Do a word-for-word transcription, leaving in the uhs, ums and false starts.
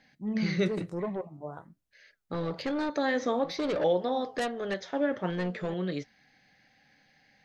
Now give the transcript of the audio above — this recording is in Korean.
음, 그래서 물어보는 거야. 어, 캐나다에서 확실히 언어 때문에 차별받는 경우는 있,